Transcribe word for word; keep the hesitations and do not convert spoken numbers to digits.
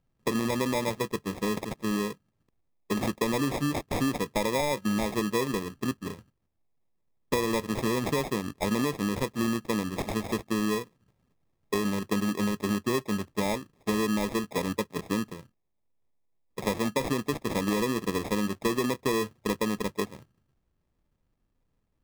terminando nada más de que empecé este estudio, el psicoanálisis sí se tarda más del doble, del triple. Pero las residencias, en, al menos en esa clínica en donde se hizo este estudio, en el, en el cognitivo conductual fue de más del cuarenta por ciento. O sea, son pacientes que salieron y regresaron después de no quedé, tratan otra cosa.